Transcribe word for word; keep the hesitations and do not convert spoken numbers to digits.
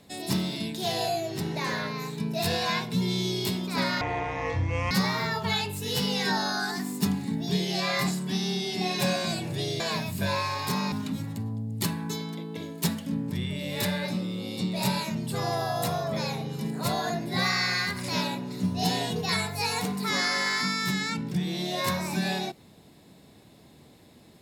Die Kinder der Kita. Laurentius, wir spielen wie Fan. Wir lieben toben und lachen den ganzen Tag. Wir sind